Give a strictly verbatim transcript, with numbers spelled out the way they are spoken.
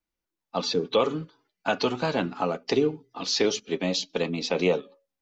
Al seu torn, atorgaren a l'actriu els seus primers premis Ariel.